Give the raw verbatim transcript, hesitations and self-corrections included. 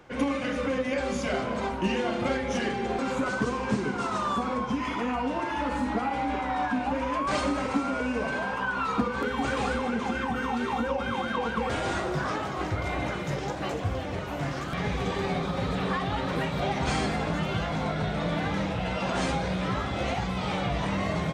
Toda experiência e aprende. Essa própria. Sarandi é a única cidade que tem essa criatura aí, ó. Prefeitura do município de Corpo de Poder.